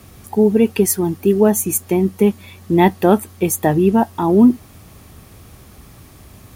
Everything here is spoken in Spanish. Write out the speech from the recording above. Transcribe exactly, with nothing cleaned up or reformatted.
Descubre que su antigua asistente, Na'Toth, está viva aún.